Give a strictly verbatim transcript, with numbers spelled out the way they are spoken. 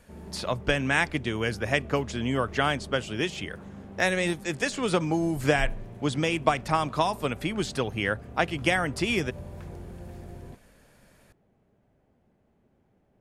of Ben McAdoo as the head coach of the New York Giants, especially this year. And I mean, if, if this was a move that was made by Tom Coughlin, if he was still here, I could guarantee you that